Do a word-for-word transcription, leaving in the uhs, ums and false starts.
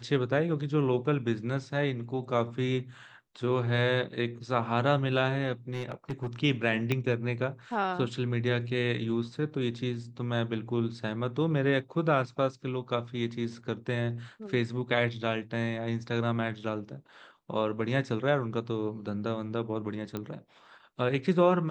अच्छे बताए, क्योंकि जो लोकल बिजनेस है इनको काफी जो है एक सहारा मिला है अपनी अपनी खुद की ब्रांडिंग करने का हाँ। सोशल मीडिया के यूज से। तो ये चीज तो मैं बिल्कुल सहमत हूँ, मेरे खुद आसपास के लोग काफी ये चीज करते हैं, हम्म। फेसबुक एड्स डालते हैं या इंस्टाग्राम एड्स डालते हैं, और बढ़िया चल रहा है, और उनका तो धंधा वंदा बहुत बढ़िया चल रहा है। अ, एक चीज और